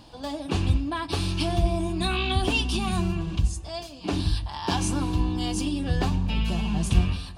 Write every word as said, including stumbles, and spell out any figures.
Let him in my head and I know he can stay as long as he likes.